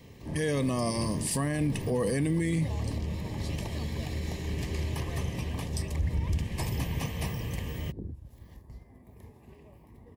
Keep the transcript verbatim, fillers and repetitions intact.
Hell nah, friend or enemy?